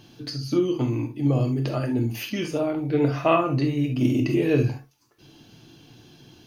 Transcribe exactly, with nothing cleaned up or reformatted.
Sören immer mit einem vielsagenden H D G D L.